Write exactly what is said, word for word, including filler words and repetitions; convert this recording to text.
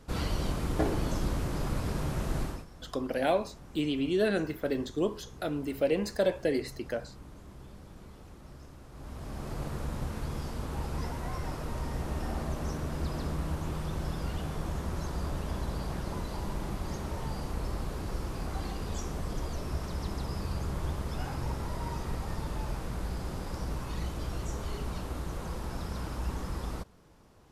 com reals i dividides en diferents grups amb diferents característiques.